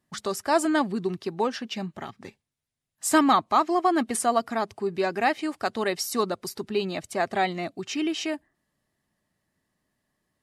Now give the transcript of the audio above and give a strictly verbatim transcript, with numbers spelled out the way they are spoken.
что сказано выдумки больше, чем правды. Сама Павлова написала краткую биографию, в которой все до поступления в театральное училище